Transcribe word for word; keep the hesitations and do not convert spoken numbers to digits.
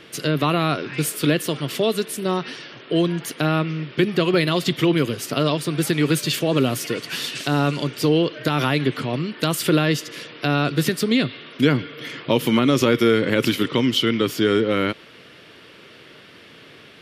äh, war da bis zuletzt auch noch Vorsitzender und ähm, bin darüber hinaus Diplomjurist, also auch so ein bisschen juristisch vorbelastet ähm, und so da reingekommen. Das vielleicht äh, ein bisschen zu mir. Ja, auch von meiner Seite herzlich willkommen. Schön, dass ihr... Äh